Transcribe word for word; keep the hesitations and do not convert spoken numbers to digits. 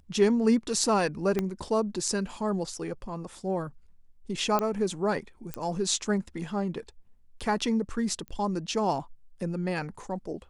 Jim leaped aside, letting the club descend harmlessly upon the floor. He shot out his right, with all his strength behind it, catching the priest upon the jaw, and the man crumpled.